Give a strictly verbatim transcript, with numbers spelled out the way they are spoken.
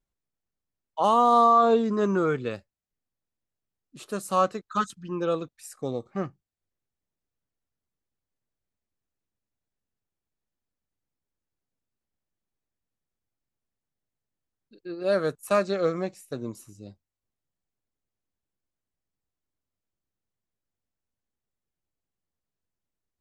Aynen öyle. İşte saati kaç bin liralık psikolog. Hı. Evet, sadece övmek istedim sizi.